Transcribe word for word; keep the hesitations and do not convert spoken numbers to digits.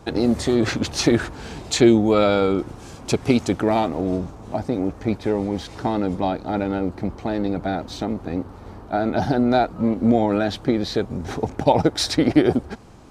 Into to to uh, to Peter Grant, or I think it was Peter was kind of like, I don't know, complaining about something, and and that more or less Peter said, bollocks to you.